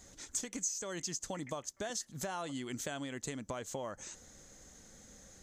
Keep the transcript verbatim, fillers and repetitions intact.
Tickets start at just twenty bucks. Best value in family entertainment by far.